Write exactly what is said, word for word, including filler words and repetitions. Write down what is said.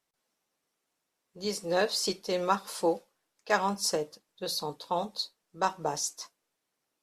dix-neuf cité Marfaut, quarante-sept, deux cent trente, Barbaste